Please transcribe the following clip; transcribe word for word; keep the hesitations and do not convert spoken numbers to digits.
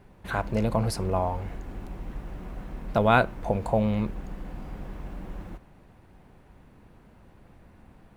ครับในเรื่องกองทุนสำรองแต่ว่าผมคง